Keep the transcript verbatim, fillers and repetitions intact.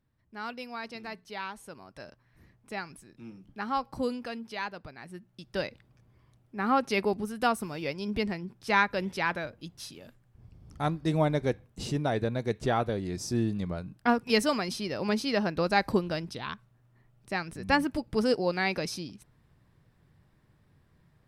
然后另外一间再加什么的这样子，嗯，然后坤跟加的本来是一对，然后结果不知道什么原因变成加跟加的一起了。啊，另外那个新来的那个加的也是你们？呃，也是我们系的，我们系的很多在坤跟加这样子，嗯、但是不不是我那一个系。